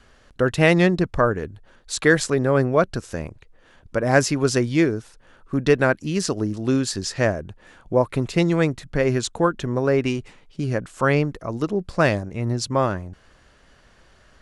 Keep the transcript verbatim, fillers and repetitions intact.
D'Artagnan departed, scarcely knowing what to think, but as he was a youth who did not easily lose his head, while continuing to pay his court to Milady, he had framed a little plan in his mind.